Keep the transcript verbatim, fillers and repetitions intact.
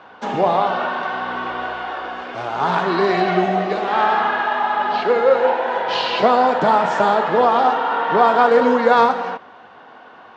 toi. Alléluia, je chante à sa gloire. Gloire, alléluia.